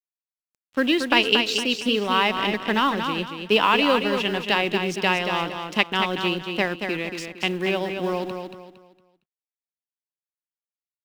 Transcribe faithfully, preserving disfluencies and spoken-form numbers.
Produced by H C P Live Endocrinology, the audio version of Diabetes Dialogue, Technology, Therapeutics, and Real World